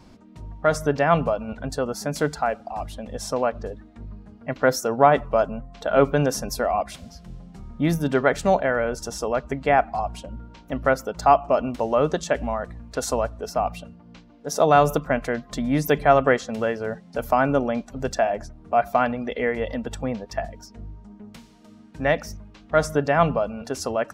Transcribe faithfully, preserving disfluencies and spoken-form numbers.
Press the down button until the sensor type option is selected, and press the right button to open the sensor options. Use the directional arrows to select the gap option, and press the top button below the check mark to select this option. This allows the printer to use the calibration laser to find the length of the tags by finding the area in between the tags. Next, press the down button to select